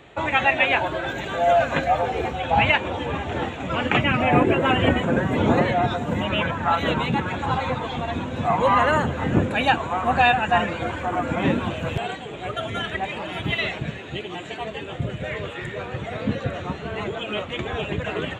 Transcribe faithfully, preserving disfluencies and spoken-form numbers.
भैया वो क्या आता है